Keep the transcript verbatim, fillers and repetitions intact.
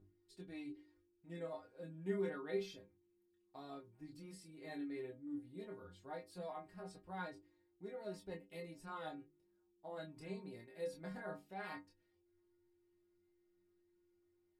to be, you know, a new iteration of the D C animated movie universe, right? So I'm kind of surprised we don't really spend any time on Damian. As a matter of fact,